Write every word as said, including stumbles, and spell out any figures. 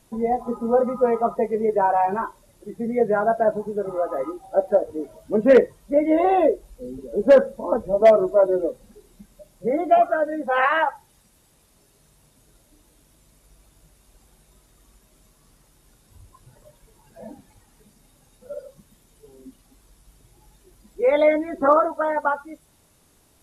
ये सुअर भी तो एक हफ्ते के लिए जा रहा है ना, इसीलिए ज्यादा पैसों की जरूरत है। अच्छा ठीक मुंशी जी जी इसे पाँच हजार रुपया दे दो। ठीक है चौधरी साहब। ये लेनी सौ रुपया बाकी